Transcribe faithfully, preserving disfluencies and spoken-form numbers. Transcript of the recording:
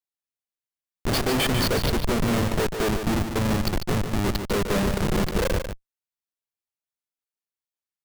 The station subsequently incorporated the implementation into its program as well.